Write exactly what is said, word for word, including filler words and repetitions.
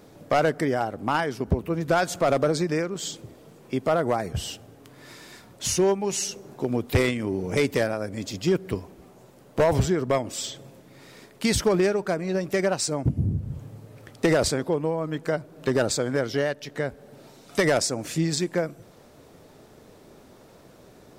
para criar mais oportunidades para brasileiros e paraguaios. Somos, como tenho reiteradamente dito, povos irmãos, que escolheram o caminho da integração. Integração econômica, integração energética, integração física.